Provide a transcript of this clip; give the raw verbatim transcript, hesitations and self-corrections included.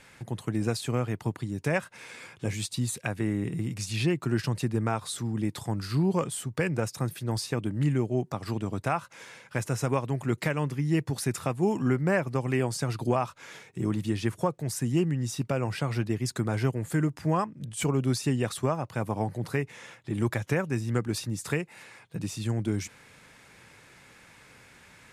contre les assureurs et propriétaires. La justice avait exigé que le chantier démarre sous les trente jours, sous peine d'astreinte financière de mille euros par jour de retard. Reste à savoir donc le calendrier pour ces travaux. Le maire d'Orléans, Serge Grouard, et Olivier Geffroy, conseiller municipal en charge des risques majeurs, ont fait le point sur le dossier hier soir après avoir rencontré les locataires des immeubles sinistrés. La décision de